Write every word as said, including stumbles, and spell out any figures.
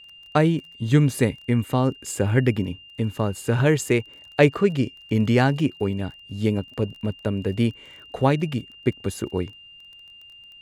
ꯑꯩ ꯌꯨꯝꯁꯦ ꯏꯝꯐꯥꯜ ꯁꯍꯔꯗꯒꯤꯅꯤ ꯏꯝꯐꯥꯜ ꯁꯍꯔꯁꯦ ꯑꯩꯈꯣꯏꯒꯤ ꯏꯟꯗꯤꯌꯥꯒꯤ ꯑꯣꯏꯅ ꯌꯦꯡꯉꯛꯄ ꯃꯇꯝꯗꯗꯤ ꯈ꯭ꯋꯥꯏꯗꯒꯤ ꯄꯤꯛꯄꯁꯨ ꯑꯣꯏ꯫